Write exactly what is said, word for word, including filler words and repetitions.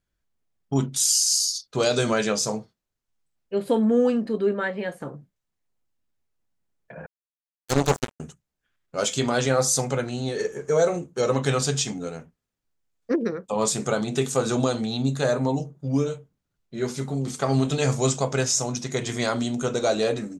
Putz, tu é da imaginação? Eu sou muito do imagem-ação. Eu não tô muito. Eu acho que imagem e ação pra mim. Eu eu era, um, eu era uma criança tímida, né? Uhum. Então, assim, pra mim ter que fazer uma mímica era uma loucura. E eu fico, ficava muito nervoso com a pressão de ter que adivinhar a mímica da galera. E